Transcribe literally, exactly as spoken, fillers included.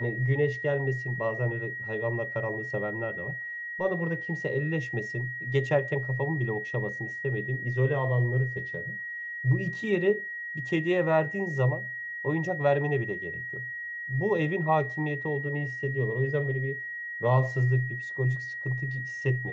güneş gelmesin. Bazen öyle hayvanlar karanlığı sevenler de var. Bana burada kimse elleşmesin. Geçerken kafamı bile okşamasın istemediğim izole alanları seçerim. Bu iki yeri bir kediye verdiğin zaman oyuncak vermene bile gerek yok. Bu evin hakimiyeti olduğunu hissediyorlar. O yüzden böyle bir rahatsızlık, bir psikolojik sıkıntı hissetmiyor.